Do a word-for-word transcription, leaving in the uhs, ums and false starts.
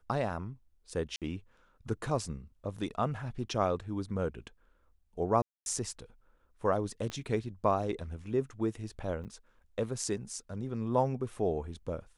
"I am," said she, "the cousin of the unhappy child who was murdered, or rather sister, for I was educated by and have lived with his parents ever since and even long before his birth."